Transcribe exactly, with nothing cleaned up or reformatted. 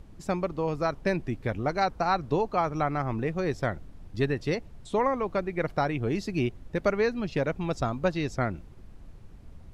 दिसंबर दो हज़ार तीन तक लगातार दो कातलाना हमले होए सन, जिहदे च सोलह लोगों की गिरफ्तारी हुई सी ते परवेज मुशर्रफ मसां बचे सन।